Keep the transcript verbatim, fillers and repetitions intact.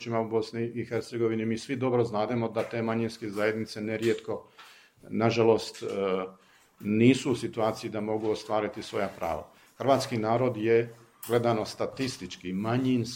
u Bosni i Hercegovini. Mi svi dobro znademo da te manjinske zajednice nerijetko, nažalost, nisu u situaciji da mogu ostvariti svoja prava. Hrvatski narod je, gledano statistički, manjinski